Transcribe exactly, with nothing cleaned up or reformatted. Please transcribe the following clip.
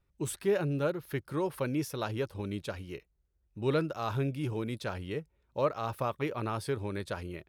اس کے اندر فکر و فنی صلاحیت ہونی چاہئے، بلند آہنگی ہونی چاہئے اور آفاقی عناصر ہونے چاہئیں۔